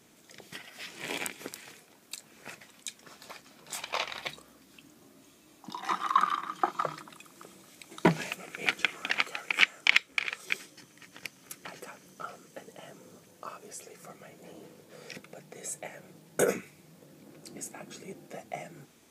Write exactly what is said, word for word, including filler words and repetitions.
For my name, but this M is actually the M